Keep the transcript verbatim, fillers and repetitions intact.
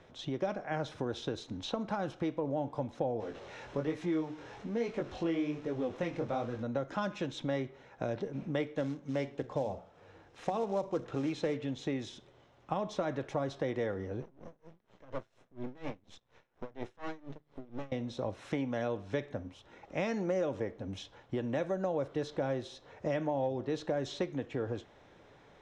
So you got to ask for assistance. Sometimes people won't come forward, but if you make a plea, they will think about it, and their conscience may uh, make them make the call. Follow up with police agencies outside the tri-state area that remains, where they find remains of female victims and male victims. You never know if this guy's M O, this guy's signature has